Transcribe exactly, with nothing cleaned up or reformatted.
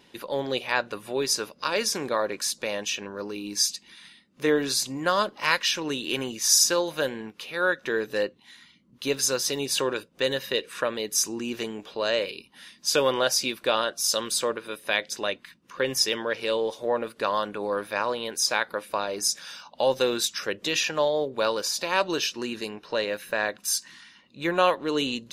we've only had the Voice of Isengard expansion released, there's not actually any Sylvan character that gives us any sort of benefit from its leaving play. So unless you've got some sort of effect like Prince Imrahil, Horn of Gondor, Valiant Sacrifice, all those traditional, well-established leaving play effects, you're not really